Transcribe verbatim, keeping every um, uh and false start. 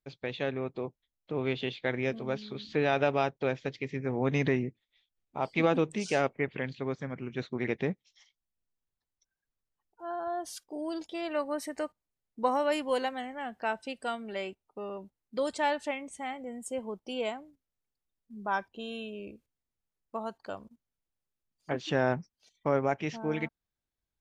Special हो तो तो विशेष कर दिया, तो बस हम्म। उससे ज्यादा बात तो ऐसा किसी से हो नहीं रही है। आपकी बात होती है क्या आपके फ्रेंड्स लोगों से, मतलब जो स्कूल के थे? आ, स्कूल के लोगों से तो बहुत, वही बोला मैंने ना, काफी कम, लाइक दो चार फ्रेंड्स हैं जिनसे होती है, बाकी बहुत कम। अच्छा। और बाकी स्कूल के हाँ।